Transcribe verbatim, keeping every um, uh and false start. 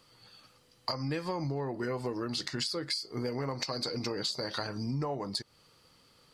I'm never more aware of a room's acoustics than when I'm trying to enjoy a snack I have no one to.